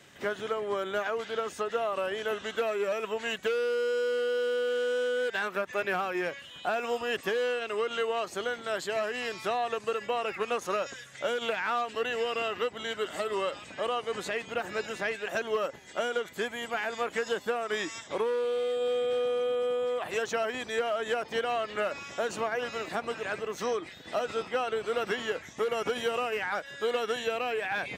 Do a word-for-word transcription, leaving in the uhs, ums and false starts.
المركز الأول نعود إلى الصدارة إلى البداية ألف ومئتين عن خط النهاية ألف ومئتين واللي واصل لنا شاهين سالم بن مبارك بن نصره العامري وراغب لي بالحلوة راغب سعيد بن أحمد بن سعيد بالحلوة الاكتبي مع المركز الثاني روح يا شاهين يا يا تيران اسماعيل بن محمد بن عبد الرسول الزدقالي ثلاثية ثلاثية رائعة ثلاثية رائعة